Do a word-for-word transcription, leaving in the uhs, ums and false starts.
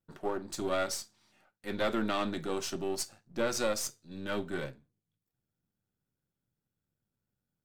important to us, and other non-negotiables does us no good.